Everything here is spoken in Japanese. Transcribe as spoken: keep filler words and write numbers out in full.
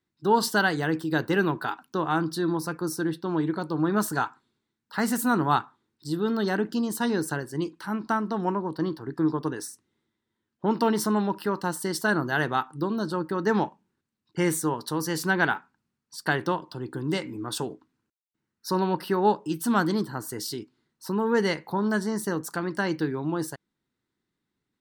どうしたらやる気が出るのかと暗中模索する人もいるかと思いますが、大切なのは自分のやる気に左右されずに淡々と物事に取り組むことです。本当にその目標を達成したいのであれば、どんな状況でもペースを調整しながらしっかりと取り組んでみましょう。その目標をいつまでに達成し、その上でこんな人生をつかみたいという思いさえ